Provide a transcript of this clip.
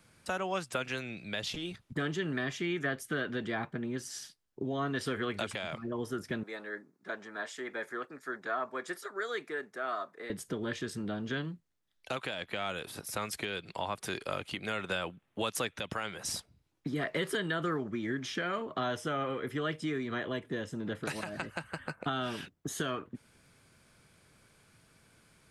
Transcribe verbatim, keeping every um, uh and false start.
title was? Dungeon Meshi? Dungeon Meshi, that's the, the Japanese one. So if you're looking for okay. titles, it's going to be under Dungeon Meshi. But if you're looking for dub, which it's a really good dub, it's Delicious in Dungeon. Okay, got it. Sounds good. I'll have to uh, keep note of that. What's like the premise? Yeah, it's another weird show. Uh, so if you liked You, you might like this in a different way. um, so